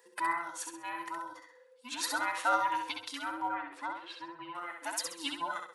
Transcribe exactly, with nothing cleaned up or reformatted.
The girls and marigold. You just want our father to think you are more important than we are. That's what you want.